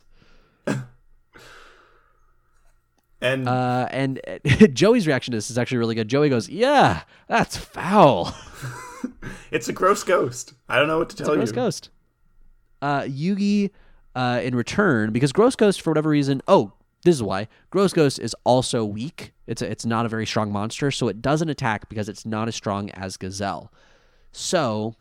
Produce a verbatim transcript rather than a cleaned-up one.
and uh, and Joey's reaction to this is actually really good. Joey goes, "Yeah, that's foul." It's a gross ghost. I don't know what to tell you. It's a gross ghost. Uh, Yugi, uh, in return, because gross ghost for whatever reason. Oh, this is why gross ghost is also weak. It's a, it's not a very strong monster, so it doesn't attack because it's not as strong as Gazelle. So